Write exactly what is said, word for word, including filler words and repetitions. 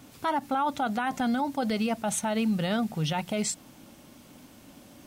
Para Plauto, a data não poderia passar em branco, já que a história